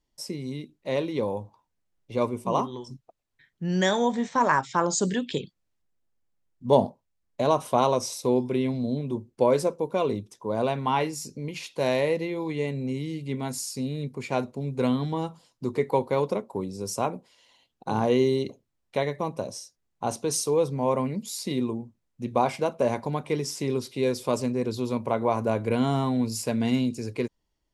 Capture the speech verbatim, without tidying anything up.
S I L O. Já ouviu falar? Silo. Não ouvi falar. Fala sobre o quê? Bom, ela fala sobre um mundo pós-apocalíptico. Ela é mais mistério e enigma, assim, puxado por um drama do que qualquer outra coisa, sabe? Sim. Aí, o que é que acontece? As pessoas moram em um silo debaixo da terra, como aqueles silos que os fazendeiros usam para guardar grãos, sementes, aqueles